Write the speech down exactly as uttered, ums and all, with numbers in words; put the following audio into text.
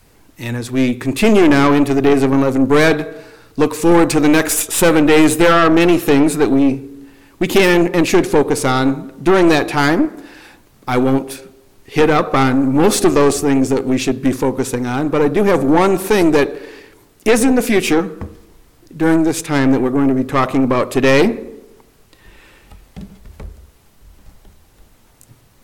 And as we continue now into the days of unleavened bread, look forward to the next seven days, there are many things that we we can and should focus on during that time. I won't hit up on most of those things that we should be focusing on, but I do have one thing that is in the future during this time that we're going to be talking about today.